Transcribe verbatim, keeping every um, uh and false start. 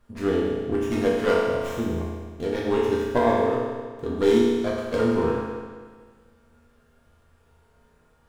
dream which he had dreamt of Shuma, and in which his father, the late Emperor